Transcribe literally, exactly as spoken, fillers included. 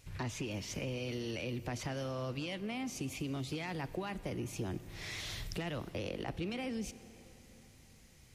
Así es, el, el pasado viernes hicimos ya la cuarta edición. Claro, eh, la primera edición